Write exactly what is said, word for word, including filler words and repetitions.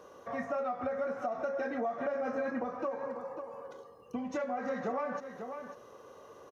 पाकिस्तान आपल्याकडे सातत्याने वाकड्या नजरेने बघतो. तुमचे माझे जवान जवान